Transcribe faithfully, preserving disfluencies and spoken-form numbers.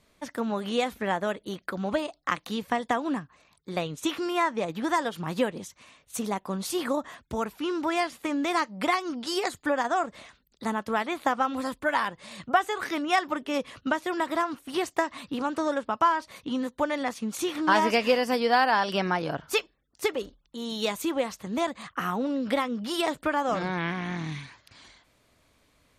como guía explorador y, como ve, aquí falta una. La insignia de ayuda a los mayores. Si la consigo, por fin voy a ascender a gran guía explorador. La naturaleza vamos a explorar. Va a ser genial porque va a ser una gran fiesta y van todos los papás y nos ponen las insignias. Así que quieres ayudar a alguien mayor. Sí, sí, y así voy a ascender a un gran guía explorador. Mm.